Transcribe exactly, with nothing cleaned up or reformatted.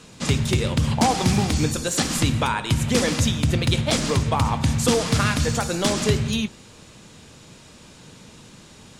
They kill all the movements of the sexy bodies, guaranteed to make your head revolve. So hot they try to know to eat.